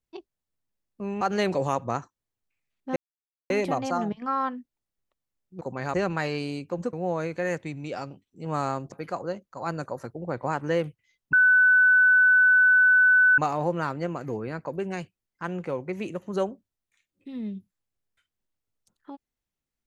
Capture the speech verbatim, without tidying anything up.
Ăn nem cậu hợp à? Thế Cho bảo nem là sao? mới ngon. Của mày hợp. Thế là mày công thức đúng rồi, cái này là tùy miệng. Nhưng mà với cậu đấy, cậu ăn là cậu phải cũng phải có hạt nêm. Mà hôm nào nhá, mà đổi nha, cậu biết ngay. Ăn kiểu cái vị nó không giống. Ừ. Không